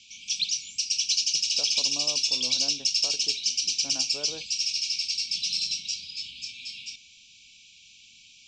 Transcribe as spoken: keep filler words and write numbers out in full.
Está formado por los grandes parques y zonas verdes